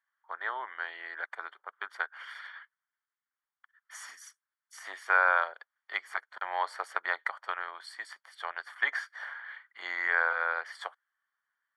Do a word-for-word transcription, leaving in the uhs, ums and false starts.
on est où, mais la Casa de Papel, ça, c'est c'est ça, exactement ça, ça a bien cartonné aussi, c'était sur Netflix, et euh, c'est sur